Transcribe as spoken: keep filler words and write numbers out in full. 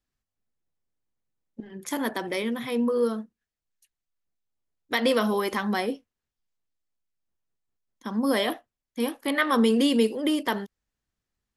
Ừ, chắc là tầm đấy nó hay mưa. Bạn đi vào hồi tháng mấy? Tháng mười á? Thế á? Cái năm mà mình đi mình cũng đi tầm